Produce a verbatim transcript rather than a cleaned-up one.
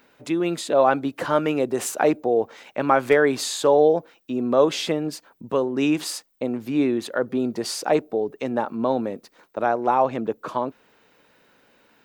Doing so, I'm becoming a disciple, and my very soul, emotions, beliefs, and views are being discipled in that moment that I allow him to conquer.